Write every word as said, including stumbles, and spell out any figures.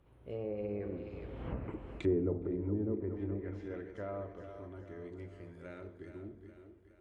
Eh, que lo primero que tiene que hacer cada persona que venga en general al Perú